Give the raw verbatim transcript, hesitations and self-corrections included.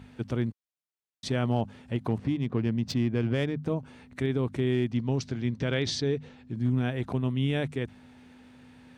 trentino. Siamo ai confini con gli amici del Veneto, credo che dimostri l'interesse di una economia che